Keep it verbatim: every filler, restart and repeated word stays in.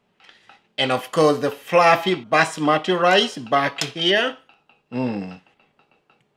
And of course, the fluffy basmati rice back here. Mm.